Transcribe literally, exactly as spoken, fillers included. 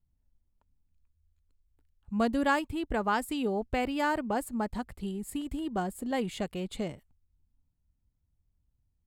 મદુરાઈથી પ્રવાસીઓ પેરિયાર બસ મથકથી સીધી બસ લઈ શકે છે.